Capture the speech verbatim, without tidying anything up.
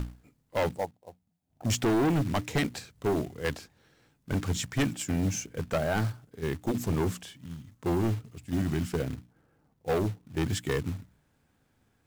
og, og, og blive stående markant på, at man principielt synes, at der er øh, god fornuft i både at styrke velfærden og lette skatten